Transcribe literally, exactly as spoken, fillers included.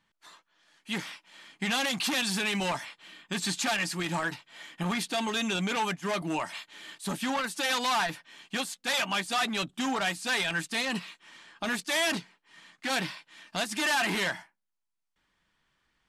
You're, you're not in Kansas anymore. This is China, sweetheart, and we stumbled into the middle of a drug war. So if you want to stay alive, you'll stay at my side and you'll do what I say, understand? Understand? Good. Now let's get out of here.